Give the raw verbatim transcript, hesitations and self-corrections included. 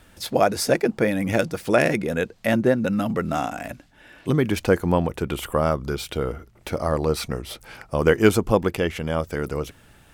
That's why the second painting has the flag in it and then the number nine. Let me just take a moment to describe this to, to our listeners. Uh, there is a publication out there. There was